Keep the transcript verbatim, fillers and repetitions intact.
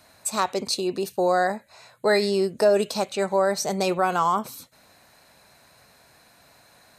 It's happened to you before, where you go to catch your horse and they run off.